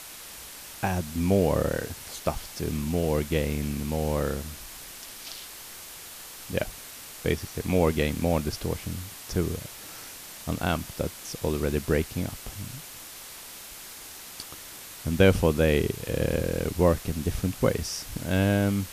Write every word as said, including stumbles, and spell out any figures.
add more stuff to more gain, more, yeah, basically more gain, more distortion to uh, an amp that's already breaking up. And therefore they uh, work in different ways. Um,